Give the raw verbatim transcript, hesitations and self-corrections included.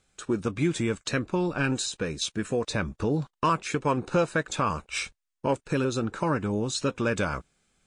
with the beauty of temple and space before temple, arch upon perfect arch, of pillars and corridors that led out.